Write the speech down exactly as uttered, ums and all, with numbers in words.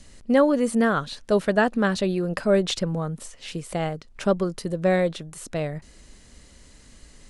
No, it is not, though for that matter you encouraged him once, she said, troubled to the verge of despair.